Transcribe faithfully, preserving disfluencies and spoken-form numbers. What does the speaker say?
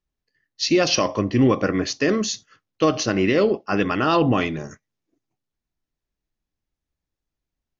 Si açò continua per més temps, tots anireu a demanar almoina.